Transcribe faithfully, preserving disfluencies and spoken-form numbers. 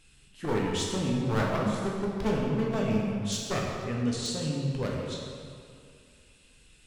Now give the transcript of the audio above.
Your stained brows that will remain stuck in the same place.